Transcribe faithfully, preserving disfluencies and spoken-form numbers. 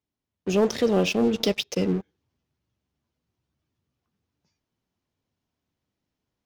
J'entrai dans la chambre du capitaine.